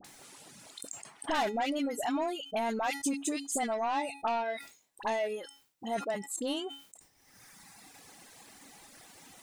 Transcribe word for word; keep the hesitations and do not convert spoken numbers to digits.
Hi, my name is Emily, and my two truths and a lie are I have been skiing